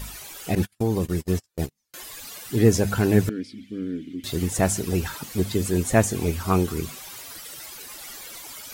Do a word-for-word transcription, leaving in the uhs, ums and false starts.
and full of resistance. It is a carnivorous bird which incessantly which is incessantly hungry.